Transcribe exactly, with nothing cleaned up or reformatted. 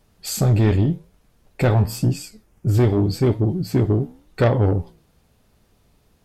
Saint-Guéry, quarante-six, zéro zéro zéro Cahors